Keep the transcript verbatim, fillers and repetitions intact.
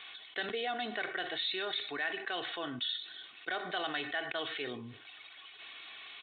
També hi ha una interpretació esporàdica al fons, prop de la meitat del film.